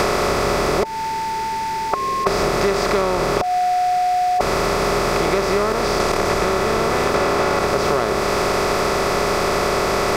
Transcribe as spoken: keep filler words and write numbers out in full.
Disco. Can you guys see the artist? That's right.